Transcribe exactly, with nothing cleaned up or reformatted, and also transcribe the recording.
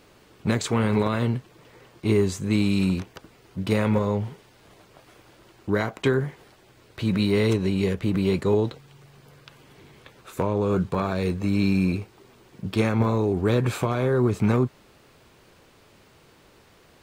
Next one in line is the Gamo Raptor P B A, the uh, P B A Gold, followed by the Gamo Red Fire with no